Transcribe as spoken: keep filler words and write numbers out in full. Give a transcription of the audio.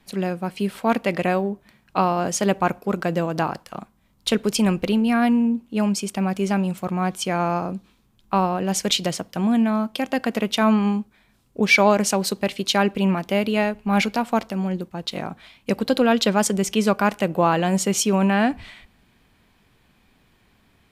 va fi foarte greu uh, să le parcurgă deodată. Cel puțin în primii ani, eu îmi sistematizam informația uh, la sfârșit de săptămână, chiar dacă treceam ușor sau superficial prin materie, m-a ajutat foarte mult după aceea. E cu totul altceva să deschizi o carte goală în sesiune